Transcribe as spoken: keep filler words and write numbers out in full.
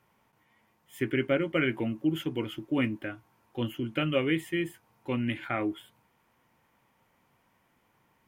Se preparó para el concurso por su cuenta, consultando a veces con Neuhaus.